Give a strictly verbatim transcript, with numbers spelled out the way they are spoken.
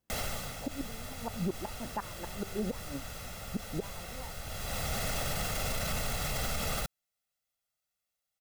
วันหยุดราชการนะดูอย่างหยุดยาวด้วย